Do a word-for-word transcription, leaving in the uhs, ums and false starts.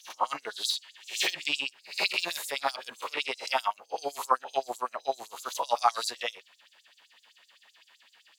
ponders should be taking the thing up and putting it down over and over and over for twelve hours a day.